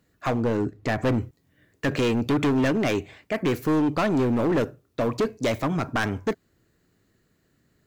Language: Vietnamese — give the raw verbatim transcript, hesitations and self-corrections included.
Hồng Ngự, Trà Vinh. Thực hiện chủ trương lớn này, các địa phương có nhiều nỗ lực tổ chức giải phóng mặt bằng tích